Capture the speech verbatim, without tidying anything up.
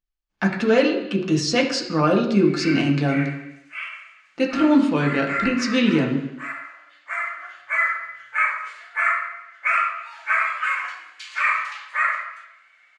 Aktuell gibt es sechs Royal Dukes in England. Der Thronfolger, Prinz William,